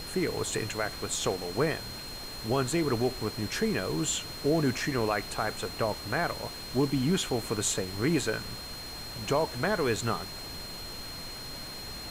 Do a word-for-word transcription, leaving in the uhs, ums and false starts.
fields to interact with solar wind. Ones able to work with neutrinos, or neutrino-like types of dark matter, will be useful for the same reason. Dark matter is not